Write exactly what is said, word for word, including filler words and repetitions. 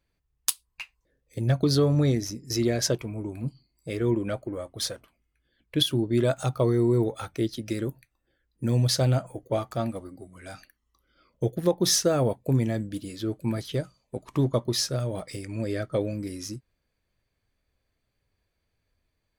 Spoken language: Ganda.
Ennaku z'omwezi ziri asatu mu lumu era olunaku lwakusatu. Tusuubira akaweeweewo ak'ekigero n'omusana okwaka nga bwe gubula. Okuva ku ssaawa kkumi na bbiri ez'okumakya okutuuka ku ssaawa emu ey'akawungeezi